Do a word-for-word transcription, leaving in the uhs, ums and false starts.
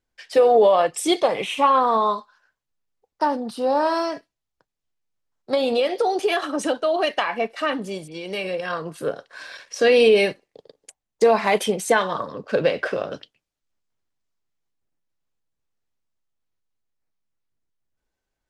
就我基本上感觉每年冬天好像都会打开看几集那个样子，所以就还挺向往魁北克的。